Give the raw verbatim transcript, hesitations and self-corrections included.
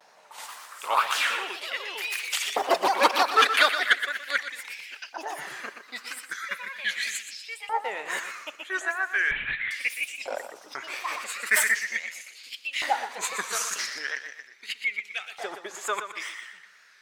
Oh, chill, Just happened. Just happened.